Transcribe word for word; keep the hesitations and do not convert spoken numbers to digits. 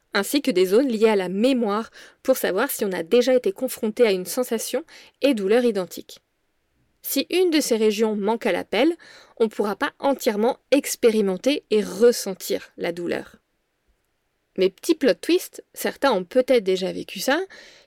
ainsi que des zones liées à la mémoire pour savoir si on a déjà été confronté à une sensation et douleur identique. Si une de ces régions manque à l'appel, on ne pourra pas entièrement expérimenter et ressentir la douleur. Mais petit plot twist, certains ont peut-être déjà vécu ça,